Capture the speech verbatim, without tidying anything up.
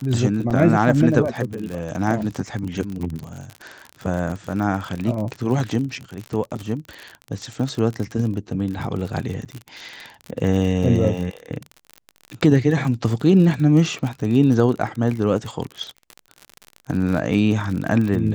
عشان بالضبط، ما انت أنا عايز انا عارف ان انت أكمّلها بقى بتحب ال... انا عارف ان آه. انت بتحب الجيم و... ف... فانا هخليك آه. تروح الجيم، مش هخليك توقف جيم، بس في نفس الوقت تلتزم بالتمارين اللي هقولك عليها دي. حلو أوي. آه، كده كده احنا متفقين ان احنا مش محتاجين نزود احمال دلوقتي خالص. هن ايه هنقلل إمم.